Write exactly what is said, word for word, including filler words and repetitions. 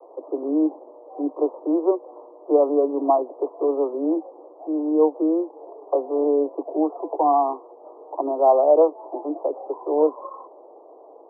aquele impossível, que havia mais pessoas ali, e eu vim fazer esse curso com a, com a minha galera, com vinte e sete pessoas.